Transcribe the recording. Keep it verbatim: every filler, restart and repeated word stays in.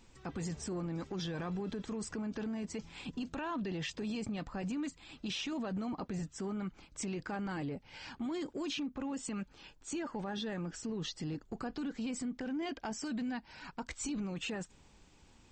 оппозиционными уже работают в русском интернете? И правда ли, что есть необходимость еще в одном оппозиционном телеканале? Мы очень просим тех уважаемых слушателей, у которых есть интернет, особенно активно участвовать